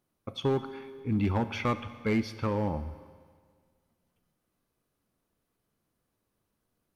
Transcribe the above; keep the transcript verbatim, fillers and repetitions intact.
Er zog in die Hauptstadt Basse-Terre.